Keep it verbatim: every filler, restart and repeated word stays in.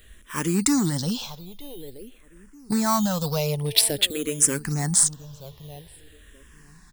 How do you do, Lily? How do you do, Lily? We all know the way in which such meetings are commenced.